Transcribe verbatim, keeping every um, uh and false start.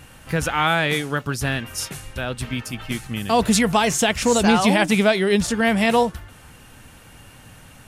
Because I represent the L G B T Q community. Oh, because you're bisexual? That so? means you have to give out your Instagram handle?